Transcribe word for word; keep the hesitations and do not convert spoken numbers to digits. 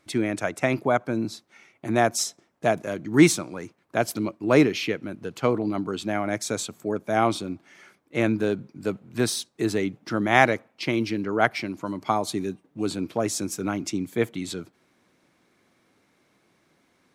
to anti-tank weapons, and that's that uh, recently. That's the latest shipment. The total number is now in excess of four thousand, and the the this is a dramatic change in direction from a policy that was in place since the nineteen fifties of